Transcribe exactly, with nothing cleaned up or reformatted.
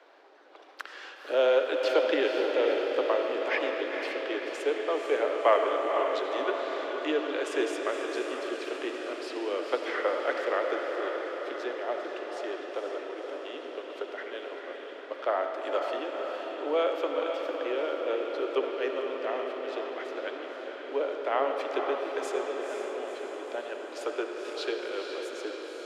اتفاقية طبعا هي تحية الاتفاقية السابقة وفيها بعض الأمور جديدة. هي بالأساس معناتها الجديد في اتفاقية الأمس هو فتح أكثر عدد في الجامعات التونسية للطلبة الموريتانيين، فتحنا لهم مقاعد إضافية، وثم اتفاقية تضم أيضا التعاون في مجال البحث العلمي والتعاون في تبادل الأساتذة في بريطانيا بصدد إنشاء مؤسسات